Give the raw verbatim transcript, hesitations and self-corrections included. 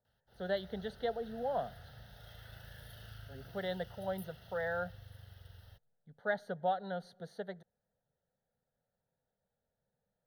so that you can just get what you want. So you put in the coins of prayer. You press a button of specific